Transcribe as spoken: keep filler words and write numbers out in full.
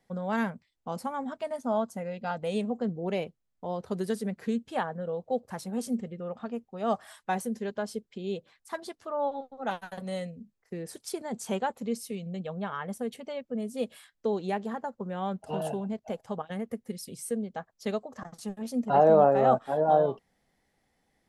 번호랑 어, 성함 확인해서 저희가 내일 혹은 모레 어, 더 늦어지면 글피 안으로 꼭 다시 회신 드리도록 하겠고요. 말씀드렸다시피 삼십 퍼센트라는 그 수치는 제가 드릴 수 있는 역량 안에서의 최대일 뿐이지 또 이야기하다 보면 더 아유, 좋은 혜택, 더 많은 혜택 드릴 수 있습니다. 제가 꼭 다시 회신 드릴 아유, 아유, 테니까요. 아유, 아유. 어,